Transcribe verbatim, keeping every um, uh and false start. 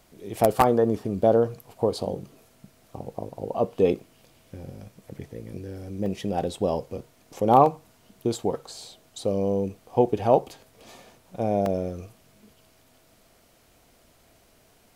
if I find anything better, of course I'll I'll, I'll, I'll update uh, everything and uh, mention that as well. But for now, this works. So hope it helped. Uh,